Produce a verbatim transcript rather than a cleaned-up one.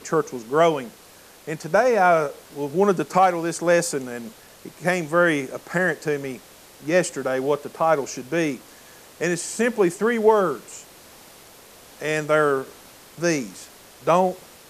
The church was growing. And today I wanted to title this lesson, and it became very apparent to me yesterday what the title should be. And it's simply three words. And they're these. Don't